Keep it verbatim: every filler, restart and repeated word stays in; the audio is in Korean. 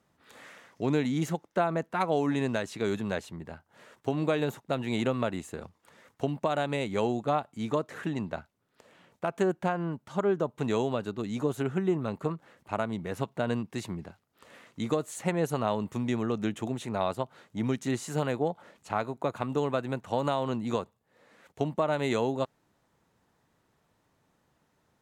오늘 이 속담에 딱 어울리는 날씨가 요즘 날씨입니다. 봄 관련 속담 중에 이런 말이 있어요. 봄바람에 여우가 이것 흘린다. 따뜻한 털을 덮은 여우마저도 이것을 흘릴 만큼 바람이 매섭다는 뜻입니다. 이것 샘에서 나온 분비물로 늘 조금씩 나와서 이물질 씻어내고 자극과 감동을 받으면 더 나오는 이것. 봄바람에 여우가